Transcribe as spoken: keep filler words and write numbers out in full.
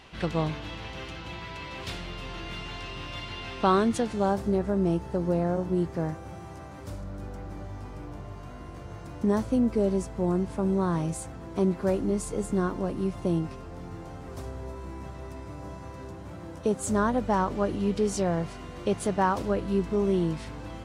Bonds of love never make the wearer weaker. Nothing good is born from lies, and greatness is not what you think. It's not about what you deserve, it's about what you believe.